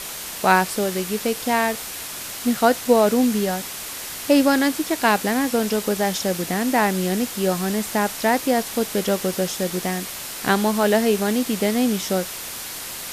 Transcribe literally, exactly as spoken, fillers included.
با افسردگی فکر کرد میخواد بارون بیاد. حیواناتی که قبلا از آنجا گذشته بودند در میان گیاهان سبز ردی از خود به جا گذاشته بودند، اما حالا حیوانی دیده نمیشد.